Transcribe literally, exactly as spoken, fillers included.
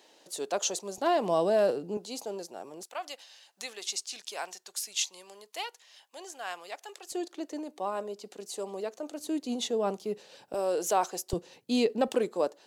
Так, щось ми знаємо, але ну, дійсно не знаємо. Насправді, дивлячись тільки антитоксичний імунітет, ми не знаємо, як там працюють клітини пам'яті при цьому, як там працюють інші ланки е, захисту. І, наприклад,